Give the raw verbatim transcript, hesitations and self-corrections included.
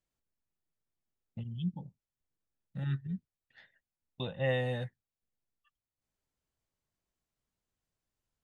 Sim, pô. Uhum. É,